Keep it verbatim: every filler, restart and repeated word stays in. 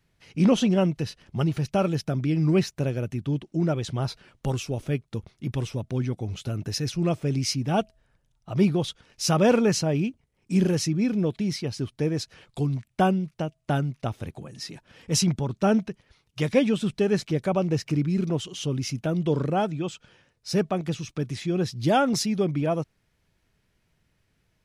Y no sin antes manifestarles también nuestra gratitud una vez más por su afecto y por su apoyo constantes. Es una felicidad, amigos, saberles ahí y recibir noticias de ustedes con tanta, tanta frecuencia. Es importante que aquellos de ustedes que acaban de escribirnos solicitando radios sepan que sus peticiones ya han sido enviadas